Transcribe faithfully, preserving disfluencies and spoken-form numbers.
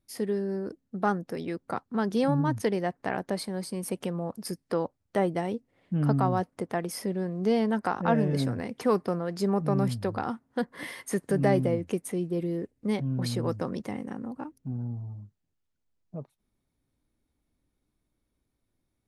する番というか、まあ、祇園うん。祭りだったら私の親戚もずっと代々うん。関わってたりするんで、なんかえあるんでしょうえ、ね。京都の地う元の人ん。がずっと代々受うん。け継いでるうね、お仕ん。事みたいなのが。うん。